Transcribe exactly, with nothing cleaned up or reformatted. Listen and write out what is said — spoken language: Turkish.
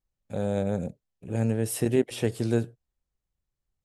Ee, Yani ve seri bir şekilde